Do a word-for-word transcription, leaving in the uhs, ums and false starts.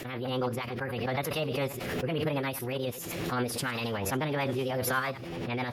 have the angle exactly perfect, but that's okay because we're going to be putting a nice radius on this chine anyway. So I'm going to go ahead and do the other side, and then I'll